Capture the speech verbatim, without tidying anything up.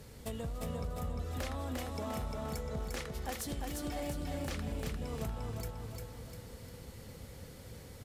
Hello, hello, ne kwa. Achi, achi, hello, hello.